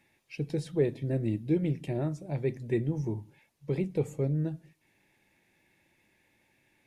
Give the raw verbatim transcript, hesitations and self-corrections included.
Je te souhaite une année deux mille quinze avec des nouveaux brittophones